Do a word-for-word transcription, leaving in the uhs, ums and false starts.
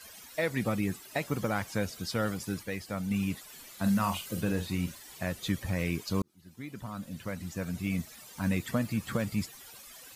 everybody has equitable access to services based on need and not ability uh, to pay. So it was agreed upon in twenty seventeen, and a twenty twenty